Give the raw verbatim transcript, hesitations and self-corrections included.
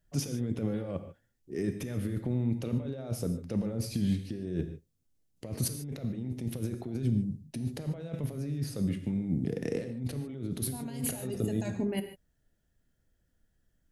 Tu se alimenta melhor, eh, tem a ver com trabalhar, sabe? Trabalhar no sentido de que pra tu se alimentar bem, tem que fazer coisas, tem que trabalhar pra fazer isso, sabe? Tipo, é, é muito trabalhoso. Eu tô Sua sempre mãe em casa sabe que você tá também. comendo.